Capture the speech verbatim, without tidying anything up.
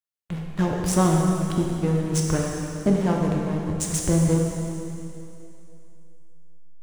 Help some keep feeling his breath and held it a moment suspended.